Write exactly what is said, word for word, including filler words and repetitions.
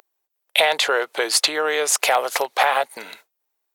Anteroposterior skeletal pattern.